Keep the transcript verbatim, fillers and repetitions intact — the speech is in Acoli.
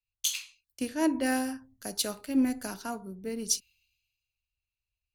Tye ka dar ka cokke me kaka bedo